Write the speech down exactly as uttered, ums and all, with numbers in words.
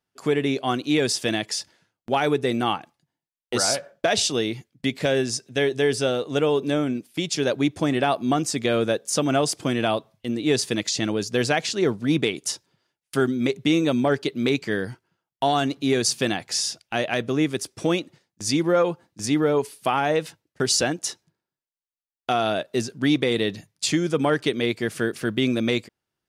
liquidity on EOSFinex, why would they not? Right. Especially because there, there's a little known feature that we pointed out months ago that someone else pointed out in the EOSFinex channel was there's actually a rebate for ma- being a market maker on EOSFinex. I, I believe it's zero point zero zero five percent uh, is rebated to the market maker for, for being the maker.